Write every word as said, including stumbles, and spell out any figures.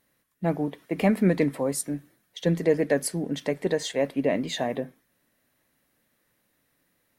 Na gut, wir kämpfen mit den Fäusten, stimmte der Ritter zu und steckte das Schwert wieder in die Scheide.